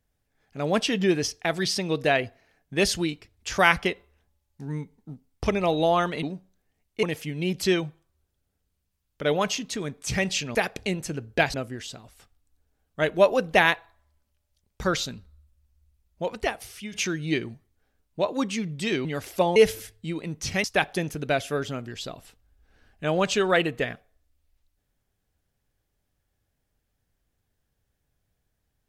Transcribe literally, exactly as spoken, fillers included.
And I want you to do this every single day this week. Track it. Put an alarm in if you need to. But I want you to intentionally step into the best of yourself. Right? What would that person, what would that future you, what would you do on your phone if you intentionally stepped into the best version of yourself? And I want you to write it down.